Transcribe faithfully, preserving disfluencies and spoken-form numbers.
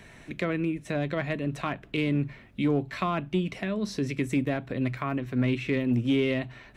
Go and need to go ahead and type in your card details. So as you can see there, put in the card information, the year,